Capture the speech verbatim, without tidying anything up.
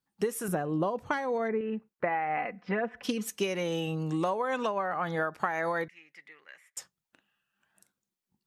This is a low priority that just keeps getting lower and lower on your priority to-do list.